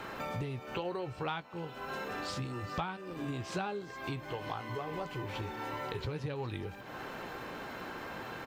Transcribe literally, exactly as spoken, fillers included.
de toro flaco, sin pan ni sal y tomando agua sucia. Eso decía Bolívar.